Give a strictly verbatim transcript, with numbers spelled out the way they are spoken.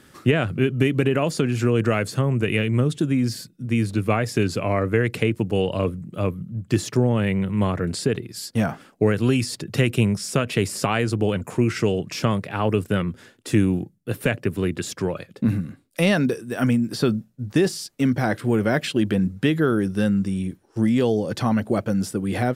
Yeah, but, but it also just really drives home that you know, most of these these devices are very capable of of destroying modern cities. Yeah, or at least taking such a sizable and crucial chunk out of them to effectively destroy it. Mm-hmm. And I mean, so this impact would have actually been bigger than the real atomic weapons that we have